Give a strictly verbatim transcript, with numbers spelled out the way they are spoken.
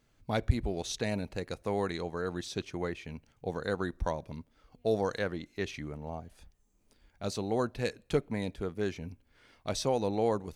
My people will stand and take authority over every situation, over every problem, over every issue in life. As the Lord t- took me into a vision, I saw the Lord with